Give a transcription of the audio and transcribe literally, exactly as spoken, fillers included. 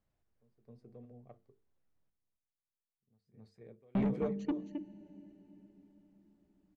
Entonces tomo harto. No sé, ¿a tú has leído el libro?